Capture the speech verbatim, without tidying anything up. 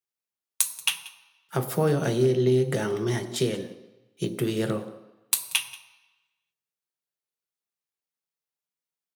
Apwoyo aye lee gang me acel i Twiro.